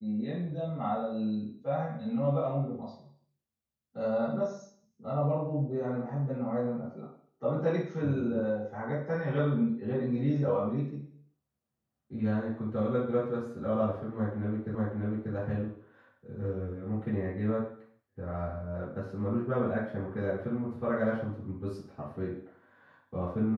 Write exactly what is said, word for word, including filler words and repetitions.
يندم على الفاهم ان هو بقى مجرم اصلا. آه بس انا برضو ب- يعني بحب النوعيه دي من الافلام. طب انت ليك في ال- في حاجات تانية غير غير انجليزي او امريكي؟ يعني كنت اقول لك دلوقتي بس الاول على فيلم اجنبي كده اجنبي كده حلو، آه، ممكن يعجبك. آه، بس ملوش بقى بالاكشن وكده، يعني فيلم تتفرج عليه عشان تنبسط حرفيا. هو فيلم